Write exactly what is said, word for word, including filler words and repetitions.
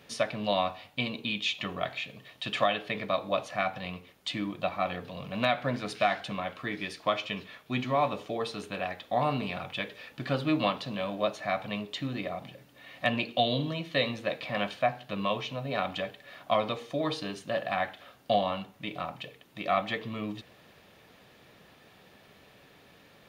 second law in each direction to try to think about what's happening to the hot air balloon. And that brings us back to my previous question. We draw the forces that act on the object because we want to know what's happening to the object. And the only things that can affect the motion of the object are the forces that act on the object. The object moves